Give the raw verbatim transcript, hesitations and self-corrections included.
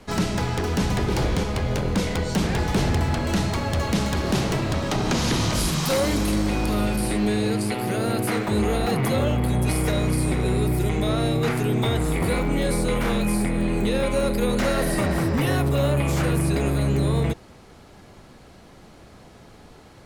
Nie poruszać